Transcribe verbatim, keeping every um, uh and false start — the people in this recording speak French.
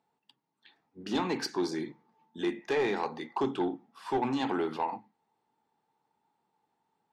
Bien exposées, les terres des coteaux fournirent le vin.